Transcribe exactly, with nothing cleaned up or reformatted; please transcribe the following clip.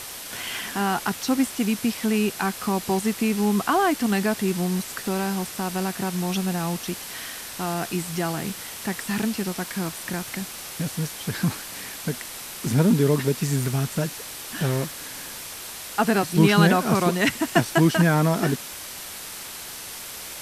A čo by ste vypichli ako pozitívum, ale aj to negatívum, z ktorého sa veľakrát môžeme naučiť uh, ísť ďalej? Tak zhrňte to tak v skratke. Ja si myslím, že tak zhrnúť rok dvetisícdvadsať. Uh, a teraz slušne, nie len o korone. A, a slušne áno, ale